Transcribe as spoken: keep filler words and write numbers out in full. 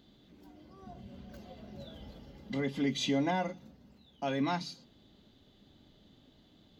reflexionar, además,